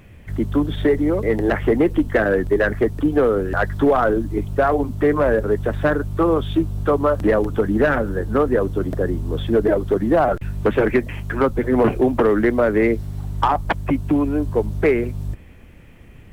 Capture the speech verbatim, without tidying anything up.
actitud serio. En la genética del argentino actual está un tema de rechazar todo síntoma de autoridad, no de autoritarismo, sino de autoridad. Los argentinos no tenemos un problema de aptitud con P,